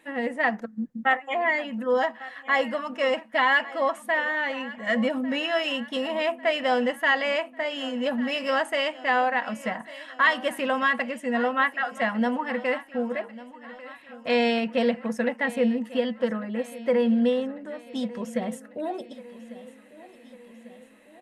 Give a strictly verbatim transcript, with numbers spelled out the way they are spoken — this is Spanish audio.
Exacto, pareja y tú ahí como que ves cada cosa y ah, Dios mío, ¿y quién es esta? ¿Y de dónde sale esta? Y Dios mío, ¿qué va a hacer este ahora? O sea, ay, que si lo mata, que si no lo mata, o sea, una mujer que descubre eh, que el esposo le está haciendo infiel, pero él es tremendo tipo, o sea, es un